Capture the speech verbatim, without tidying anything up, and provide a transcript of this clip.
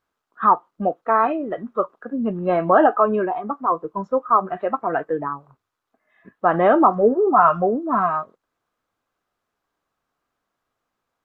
học một cái lĩnh vực, cái ngành nghề mới là coi như là em bắt đầu từ con số không, em phải bắt đầu lại từ đầu. Và nếu mà muốn mà muốn mà